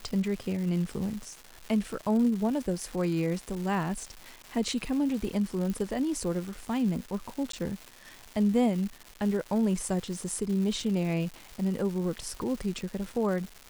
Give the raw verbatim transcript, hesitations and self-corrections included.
tender care and influence, and for only one of those four years, the last, had she come under the influence of any sort of refinement or culture, and then under only such as the city missionary and an overworked schoolteacher could afford.